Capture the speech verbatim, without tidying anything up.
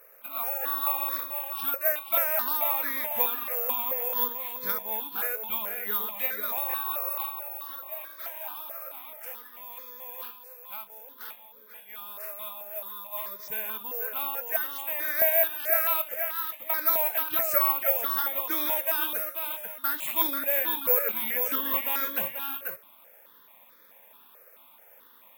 شده بهاری کنون تمام دنیا دلها آسمونا جشن امشب ملائکه شاد و خندونن مشغول گل ریزونن